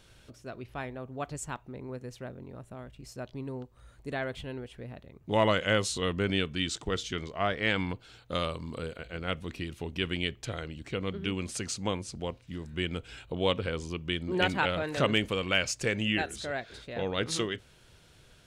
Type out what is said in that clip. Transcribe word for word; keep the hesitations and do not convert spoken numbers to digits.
so that we find out what is happening with this revenue authority, so that we know the direction in which we're heading. While I ask uh, many of these questions, I am um, a, an advocate for giving it time. You cannot mm-hmm. do in six months what you've been, what has been in, uh, coming for the last ten years. That's correct. Yeah. All right. Mm-hmm. So it.